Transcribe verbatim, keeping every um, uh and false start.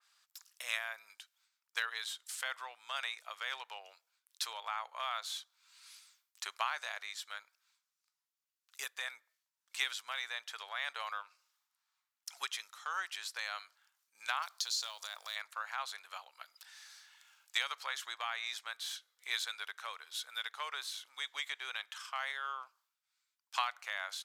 and there is federal money available to allow us to buy that easement, it then gives money then to the landowner, which encourages them not to sell that land for housing development. The other place we buy easements is in the Dakotas. In the Dakotas, we, we could do an entire podcast